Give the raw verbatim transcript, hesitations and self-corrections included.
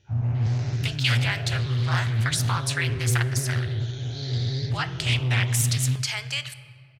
Thank you again to Lula for sponsoring this episode. What Came Next is intended